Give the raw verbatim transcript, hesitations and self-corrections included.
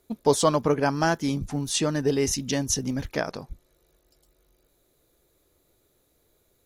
O sono programmati in funzione delle esigenze di mercato?